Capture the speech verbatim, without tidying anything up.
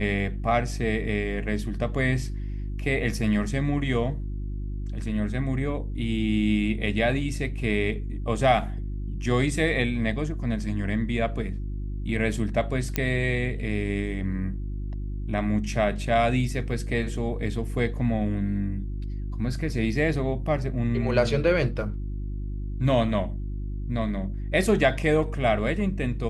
Eh, parce, eh, resulta pues que el señor se murió, el señor se murió y ella dice que, o sea, yo hice el negocio con el señor en vida pues, y resulta pues que eh, la muchacha dice pues que eso, eso fue como un, ¿cómo es que se dice eso, parce? Un... Simulación de venta. No, no, no, no, eso ya quedó claro, ella intentó